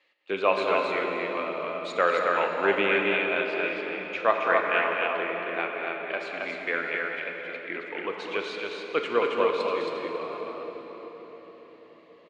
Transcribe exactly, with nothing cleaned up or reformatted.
There's also a new uh, startup called Rivian has a truck right now that they, they have an S U V variant, which I think is beautiful. Looks just, just looks real close to